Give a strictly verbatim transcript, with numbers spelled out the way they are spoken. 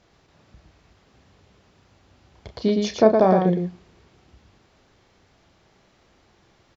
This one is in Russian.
птичка тари